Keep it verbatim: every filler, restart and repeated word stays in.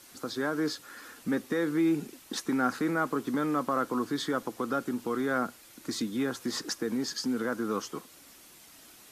Στασιάδης μετέβη στην Αθήνα προκειμένου να παρακολουθήσει από κοντά την πορεία της υγείας της στενής συνεργάτηδός του.